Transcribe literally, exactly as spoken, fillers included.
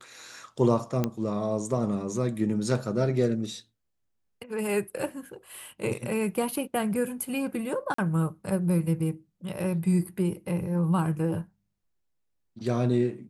Kulaktan kulağa, ağızdan ağza günümüze kadar gelmiş. Evet. E, e, Gerçekten görüntüleyebiliyorlar mı e, böyle bir e, büyük bir e, varlığı? Yani